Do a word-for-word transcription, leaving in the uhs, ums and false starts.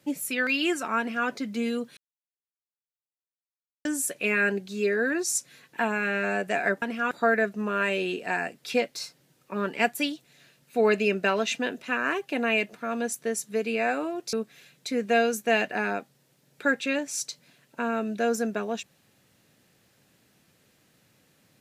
series on how to do and gears uh, that are on how part of my uh, kit on Etsy for the embellishment pack, and I had promised this video to to those that uh, purchased um, those embellishments.